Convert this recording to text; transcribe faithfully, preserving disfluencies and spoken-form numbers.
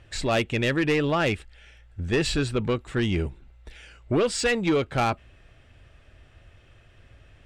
looks like in everyday life, this is the book for you. We'll send you a copy